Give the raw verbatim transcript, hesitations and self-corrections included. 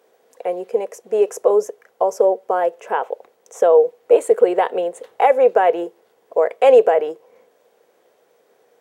And you can ex- be exposed also by travel. So basically that means everybody or anybody